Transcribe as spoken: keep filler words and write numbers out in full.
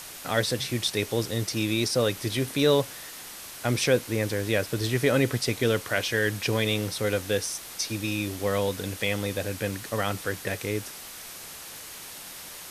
are such huge staples in T V. So like, did you feel, I'm sure the answer is yes, but did you feel any particular pressure joining sort of this T V world and family that had been around for decades?